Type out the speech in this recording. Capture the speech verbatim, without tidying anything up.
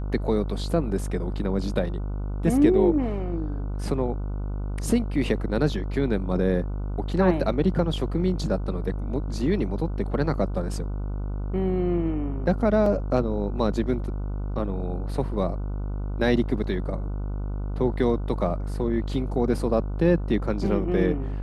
ってこようとしたんですけど、沖縄自体に。ですけど、そのせんきゅうひゃくななじゅうきゅうねんまで沖縄ってアメリカの植民地だったので、も自由に戻ってこれなかったんですよ。だからあの、まあ、自分とあの祖父は内陸部というか東京とかそういう近郊で育ってっていう感じなので、